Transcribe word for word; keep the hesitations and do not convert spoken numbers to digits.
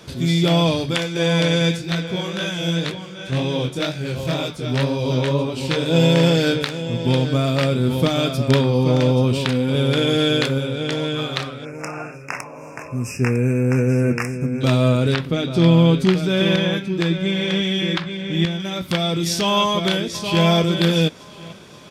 یا ولت نکنه تا ته خط باشه، با معرفت باشه، معرفتو تو زندگی یه نفر ثابت کرده.